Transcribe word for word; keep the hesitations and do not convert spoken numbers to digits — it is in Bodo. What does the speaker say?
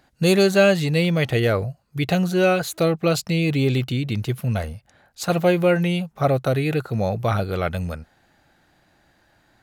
नैरोजा जिनै मायथाइयाव, बिथांजोआ स्टार प्लसनि रियेलिटी दिन्थिफुंनाय सर्वाइवरनि भारतारि रोखोमाव बाहागो लादोंमोन।